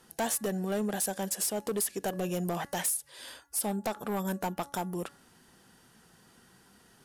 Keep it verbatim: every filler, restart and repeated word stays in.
tas dan mulai merasakan sesuatu di sekitar bagian bawah tas. Sontak ruangan tampak kabur.